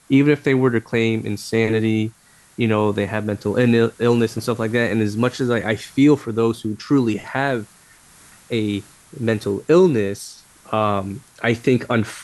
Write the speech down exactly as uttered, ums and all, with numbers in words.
even if they were to claim insanity, you know, they have mental Ill- illness and stuff like that. And as much as I, I feel for those who truly have a mental illness, um, I think, unfortunately,